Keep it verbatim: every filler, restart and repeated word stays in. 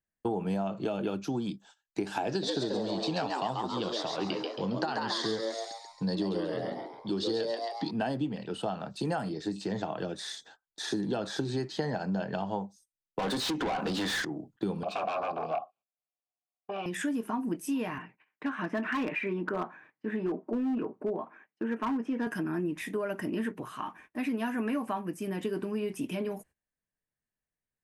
我们要要要注意，给孩子吃的东西尽量防腐剂要少一点。我们大人吃，那就是有些难以避免就算了，尽量也是减少要吃吃要吃一些天然的，然后保质期短的一些食物，对我们。对，说起防腐剂啊，这好像它也是一个，就是有功有过。就是防腐剂，它可能你吃多了肯定是不好，但是你要是没有防腐剂呢，这个东西就几天就